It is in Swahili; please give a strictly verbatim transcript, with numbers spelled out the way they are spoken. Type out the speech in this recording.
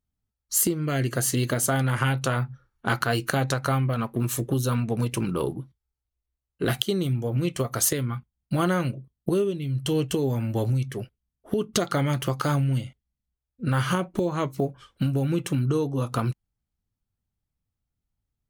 Simba alikasirika sana hata akaikata kamba na kumfukuza mbwa mwitu mdogo. Lakini mbwa mwitu akasema, mwanangu, wewe ni mtoto wa mbwa mwitu, hutakamatwa kamwe. Na hapo hapo mbwa mwitu mdogo akam